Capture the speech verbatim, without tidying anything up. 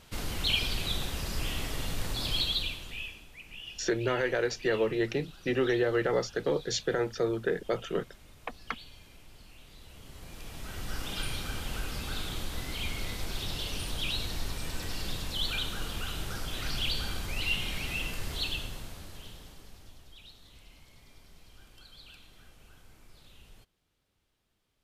Sendagai garestiago horiekin, diru gehiago irabazteko esperantza dute batzuek.